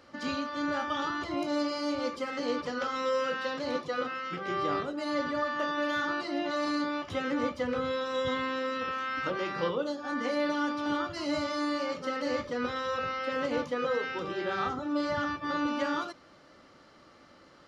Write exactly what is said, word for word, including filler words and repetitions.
जीत न पावे चले चलो चले चलो मिट जावे जो टकरावे चले चलो भले घोर अंधेरा छावे चले चलो चले चलो कोई राह में आ हम जावे।